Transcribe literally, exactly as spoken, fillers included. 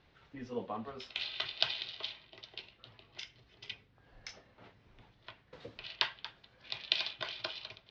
these little bumpers.